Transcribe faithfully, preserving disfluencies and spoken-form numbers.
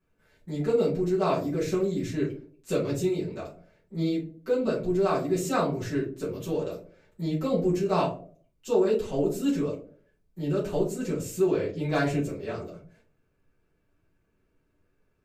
你根本不知道一个生意是怎么经营的，你根本不知道一个项目是怎么做的，你更不知道作为投资者，你的投资者思维应该是怎么样的。